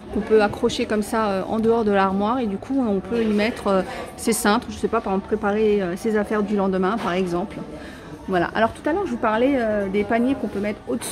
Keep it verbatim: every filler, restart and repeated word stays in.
qu'on peut accrocher comme ça euh, en dehors de l'armoire et du coup on peut y mettre euh, ses cintres, je sais pas, par exemple préparer euh, ses affaires du lendemain par exemple. Voilà, alors tout à l'heure je vous parlais euh, des paniers qu'on peut mettre au-dessus